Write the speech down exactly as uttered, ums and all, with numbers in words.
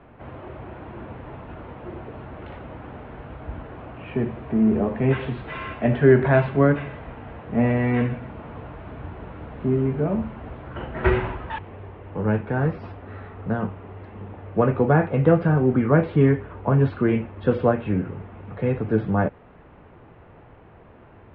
Should be okay. Just enter your password, and here you go. Alright guys, now want to go back, and Delta will be right here on your screen just like usual. Okay, so this is my